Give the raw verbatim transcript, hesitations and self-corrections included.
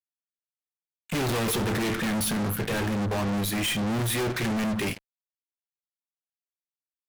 He was also the great-grandson of Italian-born musician Muzio Clementi.